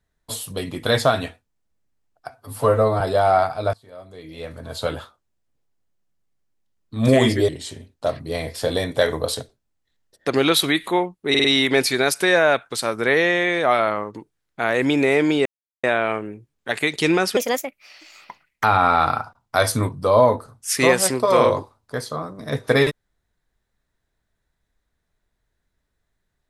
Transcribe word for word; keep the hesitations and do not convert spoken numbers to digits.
veintitrés años, fueron allá a la ciudad donde vivía en Venezuela. Sí, Muy sí. bien, sí, también excelente agrupación. También los ubico. Y mencionaste a, pues, a Dre, a, a Eminem y a, ¿a qué- quién más mencionaste? A, a Snoop Dogg, Sí, a todos Snoop Dogg. estos que son estrellas